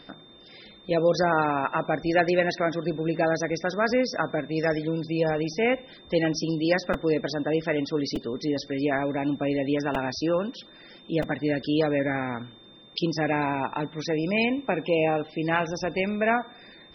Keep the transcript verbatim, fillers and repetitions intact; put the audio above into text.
Llavors, a, a partir de divendres que van sortir publicades aquestes bases, a partir de dilluns dia disset, tenen cinc dies per poder presentar diferents sol·licituds i després hi haurà un parell de dies d'al·legacions i a partir d'aquí a veure quin serà el procediment, perquè al finals de setembre